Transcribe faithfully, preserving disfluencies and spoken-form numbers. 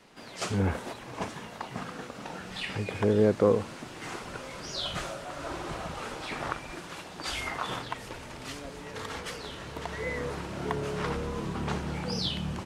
Ahí que se vea todo.